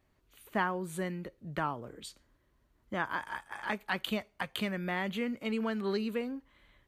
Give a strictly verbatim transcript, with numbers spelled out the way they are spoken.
thousand dollars. Now, I, I, I can't I can't imagine anyone leaving